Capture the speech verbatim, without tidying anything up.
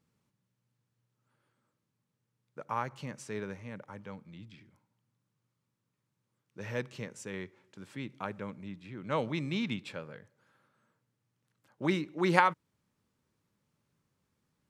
The eye can't say to the hand, I don't need you. The head can't say to the feet, I don't need you. No, we need each other. We, we have